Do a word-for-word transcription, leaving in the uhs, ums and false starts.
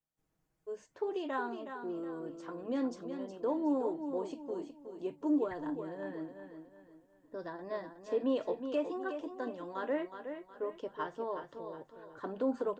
그 스토리랑 그 장면 장면이 너무 멋있고 예쁜 거야, 나는. 그래서 나는 재미없게 생각했던 영화를 그렇게 봐서 더 감동스럽고